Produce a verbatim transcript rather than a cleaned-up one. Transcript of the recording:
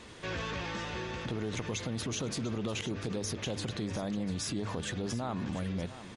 Dobro jutro, poštovani slušalci, dobrodošli u pedeset četvrto izdanje emisije Hoću da znam. Moje ime